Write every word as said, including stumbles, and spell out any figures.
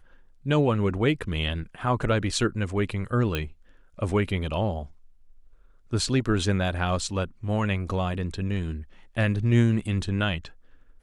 No one would wake me, and how could I be certain of waking early, of waking at all? The sleepers in that house let morning glide into noon, and noon into night.